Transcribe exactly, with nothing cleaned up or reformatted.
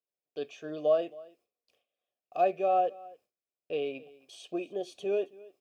the True Light. I got a sweetness to it